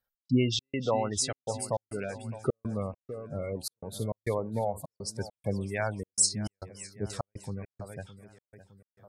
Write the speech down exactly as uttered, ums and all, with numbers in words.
piégé dans les circonstances de la vie comme euh, son, son environnement, enfin, son statut familial, mais aussi euh, le travail qu'on est en train de faire.